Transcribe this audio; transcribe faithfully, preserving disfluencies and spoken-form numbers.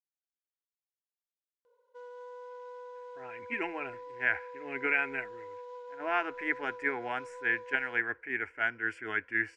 Rhyme. You don't want to. Yeah. You don't want to go down that road. And a lot of the people that do it once, they're generally repeat offenders who like do